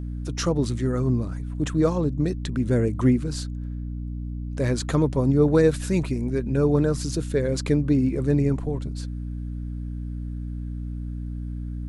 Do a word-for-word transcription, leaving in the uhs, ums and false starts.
the troubles of your own life, which we all admit to be very grievous, there has come upon you a way of thinking that no one else's affairs can be of any importance.